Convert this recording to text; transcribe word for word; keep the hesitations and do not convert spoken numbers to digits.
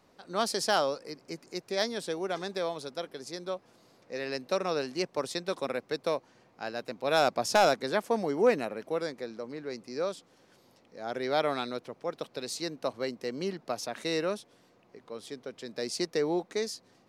No ha cesado. Este año seguramente vamos a estar creciendo en el entorno del diez por ciento con respecto a la temporada pasada, que ya fue muy buena. Recuerden que el dos mil veintidós arribaron a nuestros puertos trescientos veinte mil pasajeros, eh, con ciento ochenta y siete buques,